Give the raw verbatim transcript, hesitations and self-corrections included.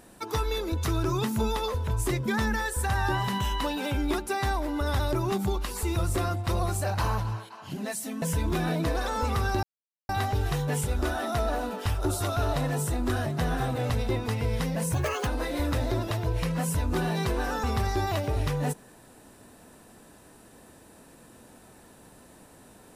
Mimi turufu sigarasa mwenye nyota ya umaarufu sio za kosa ah nasema sema nawe nasema nawe usoe nasema nawe nasema nawe nasema nawe